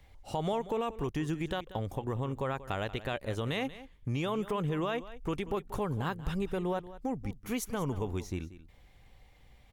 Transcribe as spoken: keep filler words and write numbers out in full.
সমৰ কলা প্ৰতিযোগিতাত অংশগ্ৰহণ কৰা কাৰাটেকাৰ এজনে নিয়ন্ত্ৰণ হেৰুৱাই প্ৰতিপক্ষৰ নাক ভাঙি পেলোৱাত মোৰ বিতৃষ্ণা অনুভৱ হৈছিল।